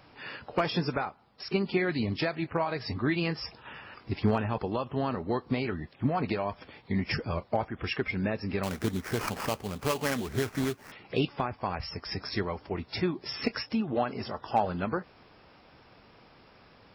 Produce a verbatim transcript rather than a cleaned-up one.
Questions about skincare, the Youngevity products, ingredients. If you want to help a loved one or workmate, or if you want to get off your uh, off your prescription meds and get on a good nutritional supplement program, we're here for you. eight five five, six six zero, four two six one is our call-in number.